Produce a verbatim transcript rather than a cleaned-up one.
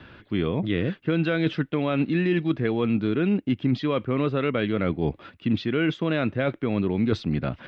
고요. 예. 현장에 출동한 일일구 대원들은 이 김 씨와 변호사를 발견하고 김 씨를 손해안 대학병원으로 옮겼습니다.